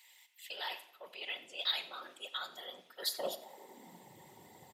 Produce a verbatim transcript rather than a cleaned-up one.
Vielleicht probieren Sie einmal die anderen köstlichen.